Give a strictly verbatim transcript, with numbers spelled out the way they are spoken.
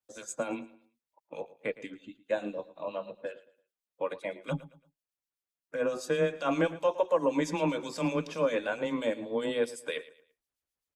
están objetificando a una mujer, por ejemplo. Pero sí, también un poco por lo mismo me gusta mucho el anime muy, este,